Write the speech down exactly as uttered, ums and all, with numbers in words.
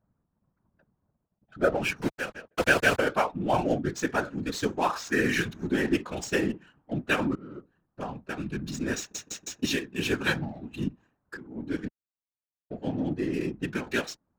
Tout d'abord, je préfère, par moi, mon but, c'est pas de vous décevoir, c'est juste de vous donner des conseils en termes, en termes de business. J'ai vraiment envie que vous deveniez vraiment des, des burgers